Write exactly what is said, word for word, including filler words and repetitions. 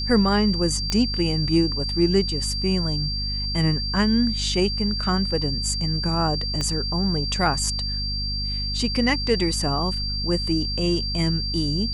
Her mind was deeply imbued with religious feeling and an unshaken confidence in God as her only trust. She connected herself with the A M E,